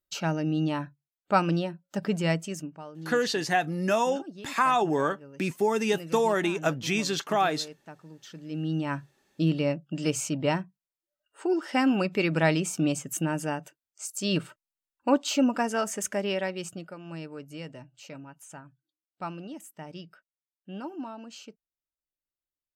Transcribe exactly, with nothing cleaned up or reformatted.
Чало меня. По мне, так идиотизм полнейший. Curses have no power before the authority of Jesus Christ. Так лучше для меня или для себя. В Фулхэм мы перебрались месяц назад. Стив. Отчим оказался скорее ровесником моего деда, чем отца. По мне, старик. Но мама считает...